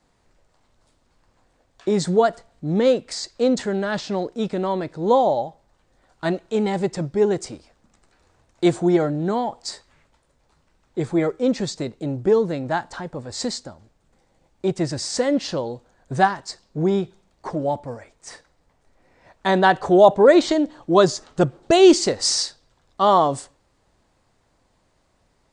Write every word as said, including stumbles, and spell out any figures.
is what makes international economic law an inevitability. If we are not, if we are interested in building that type of a system, it is essential that we cooperate. And that cooperation was the basis of